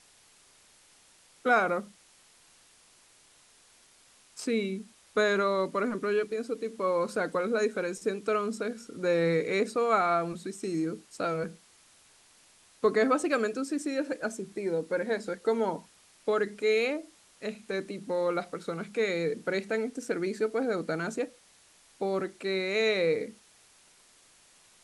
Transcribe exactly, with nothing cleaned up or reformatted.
Claro, sí, pero por ejemplo yo pienso tipo, o sea, ¿cuál es la diferencia entonces de eso a un suicidio, ¿sabes? Porque es básicamente un suicidio asi- asistido, pero es eso, es como, ¿por qué este tipo, las personas que prestan este servicio pues de eutanasia, por qué